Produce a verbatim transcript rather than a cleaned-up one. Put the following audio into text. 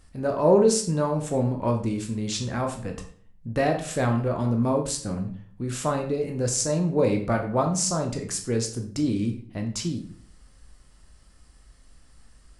and the oldest known form of the Phoenician alphabet, that found on the milestone, we find it in the same way but one sign to express the D and T.